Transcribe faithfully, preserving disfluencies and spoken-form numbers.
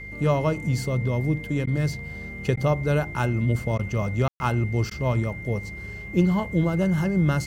یا آقای عیسی داوود توی مصر کتاب داره المفاجات یا البشرا یا قدس. اینها اومدن همین